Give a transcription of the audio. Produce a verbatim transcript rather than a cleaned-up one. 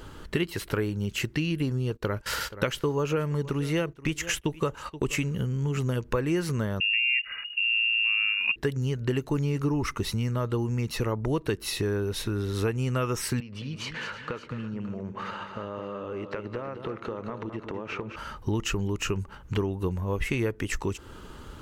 Третье строение четыре метра. Так что, уважаемые друзья, печка штука очень нужная, полезная. Это не, далеко не игрушка, с ней надо уметь работать, за ней надо следить, как минимум, и тогда только она будет вашим лучшим-лучшим другом. А вообще я печку